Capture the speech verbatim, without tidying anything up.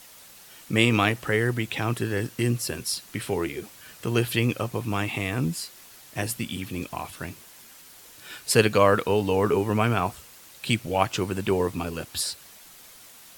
May my prayer be counted as incense before you, the lifting up of my hands as the evening offering. Set a guard, O Lord, over my mouth. Keep watch over the door of my lips.